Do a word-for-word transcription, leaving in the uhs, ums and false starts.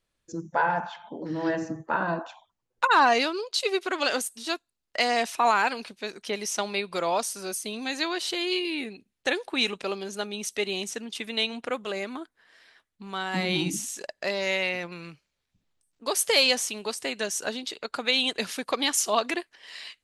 Simpático, não é simpático? Ah, eu não tive problema. Já é, falaram que, pe- que eles são meio grossos, assim, mas eu achei tranquilo, pelo menos na minha experiência, não tive nenhum problema. Uhum. Mas é, gostei, assim, gostei das. A gente, eu acabei, indo- eu fui com a minha sogra.